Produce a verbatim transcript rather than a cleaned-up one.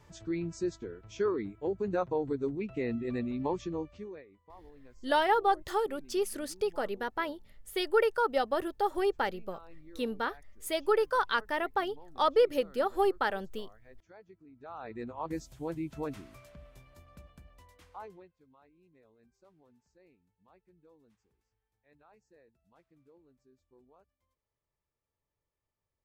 Screen sister, Shuri, opened up over the weekend in an emotional Q A following a लयबद्ध रुचि सृष्टि करिबा पई सेगुडिक व्यवहृत होई पारिबो किंबा सेगुडिक आकार पई अविभेद्य होई पारंती। Tragically died in August twenty twenty. I went to my email and someone saying my condolences, and I said my condolences for what?